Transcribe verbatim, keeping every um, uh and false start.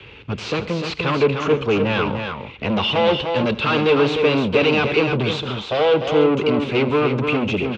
But seconds counted triply now, and the halt and the time they would spend getting up impetus all told in favor of the fugitive.